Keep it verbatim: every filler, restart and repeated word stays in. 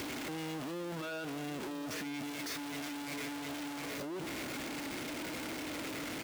من أفك